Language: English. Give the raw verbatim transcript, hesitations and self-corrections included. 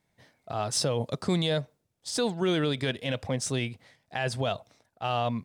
Uh, so Acuna still really, really good in a points league as well. Um,